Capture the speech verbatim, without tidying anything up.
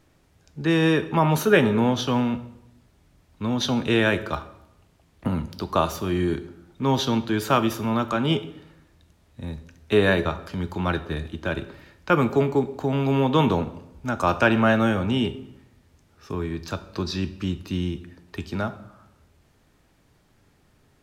で、まあもうすでにノーション、ノーション エーアイ か、うん、とかそういうノーションというサービスの中に、えー、エーアイ が組み込まれていたり、多分今後、今後もどんどんなんか当たり前のようにそういうチャット ジーピーティー 的な